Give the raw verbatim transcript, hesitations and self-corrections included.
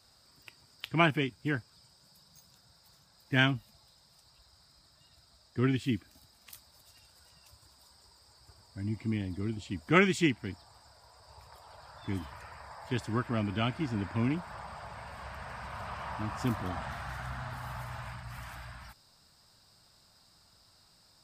Come on, Fate. Here. Down. Go to the sheep. Our new command. Go to the sheep. Go to the sheep, Fate. Good. Just to work around the donkeys and the pony. Not simple.